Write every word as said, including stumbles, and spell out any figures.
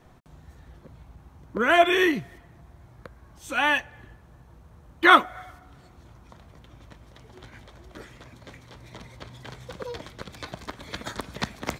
Ready, set, go!